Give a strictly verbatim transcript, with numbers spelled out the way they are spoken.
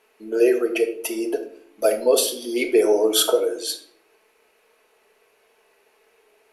rejected by most liberal scholars.